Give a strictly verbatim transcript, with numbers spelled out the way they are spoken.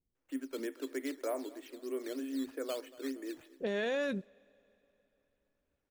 Tive também porque eu peguei trauma, o bichinho durou menos de, sei lá, uns três meses. É...